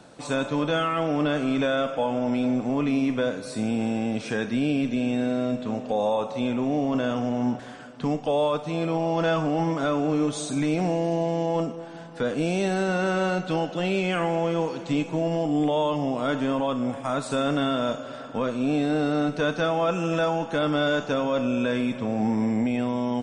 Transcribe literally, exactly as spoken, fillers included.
ستدعون إلى قوم أولي بأس شديد تقاتلونهم تقاتلونهم أو يسلمون فإن تطيعوا يؤتكم الله أجرا حسنا وإن تتولوا كما توليتم من